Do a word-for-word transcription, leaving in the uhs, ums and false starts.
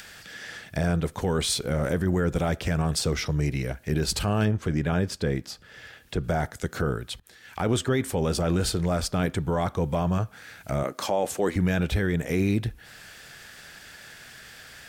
and, of course, uh, everywhere that I can on social media. It is time for the United States to back the Kurds. I was grateful as I listened last night to Barack Obama uh, call for humanitarian aid.